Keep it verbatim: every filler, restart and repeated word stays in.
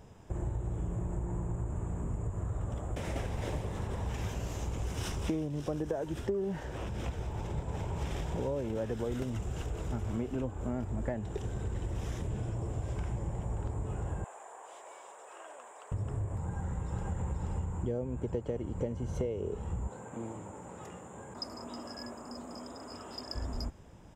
Okay, ni pun dedak kita. Oi, ada boiling. Ha, ambil dulu. Ha, makan. Jom kita cari ikan sisek. Hmm.